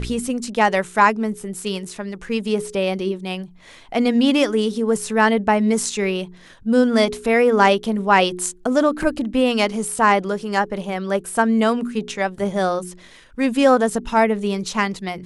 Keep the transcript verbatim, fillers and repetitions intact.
piecing together fragments and scenes from the previous day and evening. And immediately he was surrounded by mystery, moonlit, fairy-like and white, a little crooked being at his side looking up at him like some gnome creature of the hills, revealed as a part of the enchantment.